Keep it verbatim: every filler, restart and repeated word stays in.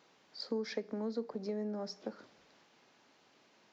слушать музыку девяностых